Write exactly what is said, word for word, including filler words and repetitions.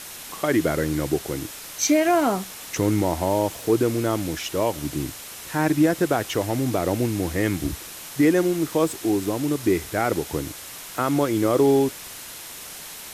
کاری برای اینا بکنی. چرا؟ چون ماها خودمونم مشتاق بودیم. تربیت بچه هامون برامون مهم بود. دلمون میخواست اوضاعمون رو بهتر بکنیم. اما اینا رو